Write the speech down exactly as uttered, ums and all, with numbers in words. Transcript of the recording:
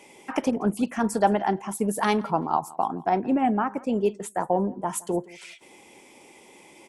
Marketing und wie kannst du damit ein passives Einkommen aufbauen? Beim E-Mail-Marketing geht es darum, dass du